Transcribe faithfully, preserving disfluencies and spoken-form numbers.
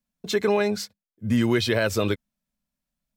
chicken wings? Do you wish you had something?